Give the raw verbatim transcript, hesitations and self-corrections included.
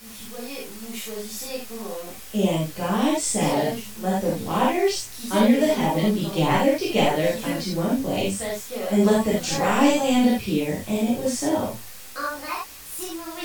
And God said, let the waters under the heaven be gathered together unto one place, and let the dry land appear, and it was so.